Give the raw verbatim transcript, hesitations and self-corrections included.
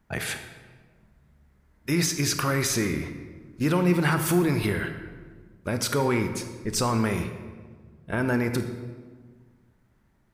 life. This is crazy. You don't even have food in here. Let's go eat. It's on me. And I need to...